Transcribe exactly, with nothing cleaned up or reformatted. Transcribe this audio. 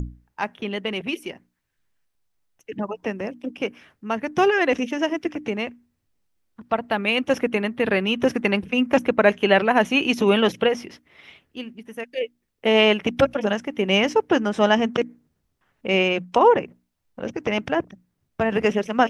¿A quién les beneficia? Si no hago entender, porque más que todo le beneficia a esa gente que tiene apartamentos, que tienen terrenitos, que tienen fincas, que para alquilarlas así y suben los precios. Y y usted sabe que eh, el tipo de personas que tiene eso, pues no son la gente eh, pobre, son los que tienen plata para enriquecerse más.